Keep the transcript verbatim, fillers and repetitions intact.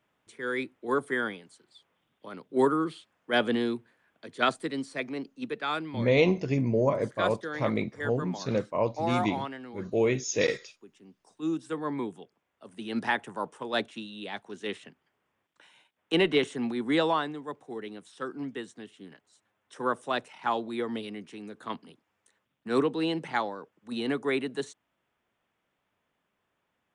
or variances on orders, revenue, adjusted in segment EBITDA and margin. Main three more about coming homes and about leaving, the boy said. Which includes the removal of the impact of our Prolec G E acquisition. In addition, we realigned the reporting of certain business units to reflect how we are managing the company. Notably in Power, we integrated the